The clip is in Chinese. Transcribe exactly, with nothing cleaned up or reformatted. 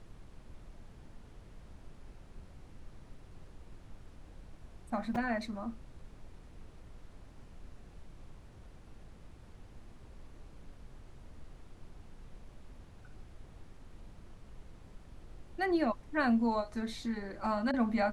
小时代》是吗？那你有看过就是呃那种比较